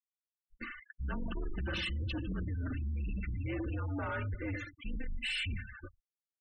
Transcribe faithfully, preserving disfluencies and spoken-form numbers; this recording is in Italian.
L'autore della sceneggiatura del remake è in realtà Steven Schiff.